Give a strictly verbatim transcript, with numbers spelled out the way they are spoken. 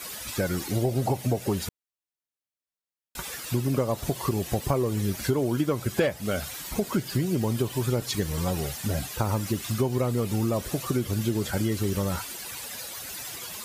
피자를 우걱우걱 먹고 있어. 누군가가 포크로 버팔로윙을 들어 올리던 그때 네. 포크 주인이 먼저 소스라치게 놀라고 네. 다 함께 기겁을 하며 놀라 포크를 던지고 자리에서 일어나